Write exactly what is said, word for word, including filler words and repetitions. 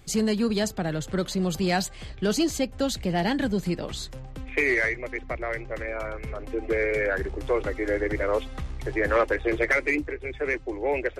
de lluvias para los próximos días, los insectos quedarán reducidos. Sí, ahir mateix parlàvem també amb, amb gent d'agricultors d'aquí de, de Vinaròs, que diuen, no, la presència, encara tenim presència de pulgó en aquesta